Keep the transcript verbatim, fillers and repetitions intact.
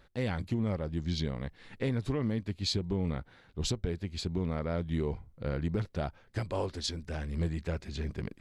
è anche una radiovisione. E naturalmente chi si abbona, lo sapete, chi si abbona a Radio eh, Libertà campa oltre cent'anni. Meditate, gente, meditate.